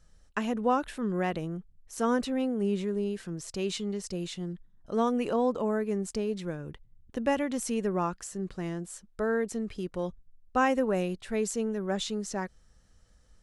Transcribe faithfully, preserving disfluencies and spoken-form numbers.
I had walked from Reading, sauntering leisurely from station to station along the old Oregon stage road, the better to see the rocks and plants, birds and people, by the way tracing the rushing sac